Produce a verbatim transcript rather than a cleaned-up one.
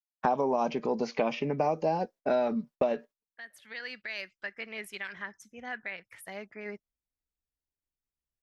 have a logical discussion about that. Um, but that's really brave. But good news, you don't have to be that brave, because I agree with